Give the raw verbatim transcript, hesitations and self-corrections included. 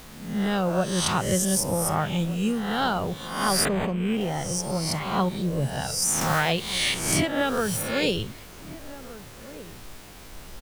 know what your top business goals are, and you know how social media is going to help you with those. All right. Tip number three.